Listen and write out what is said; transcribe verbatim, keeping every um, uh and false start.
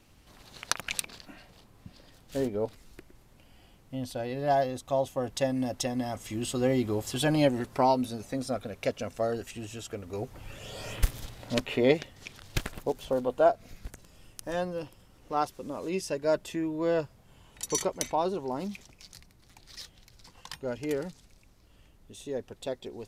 There you go. Inside, yeah, it calls for a ten amp fuse, so there you go. If there's any other problems and the thing's not going to catch on fire, the fuse is just going to go. Okay. Oops, sorry about that. And uh, last but not least, I got to uh, hook up my positive line. Got here. You see, I protect it with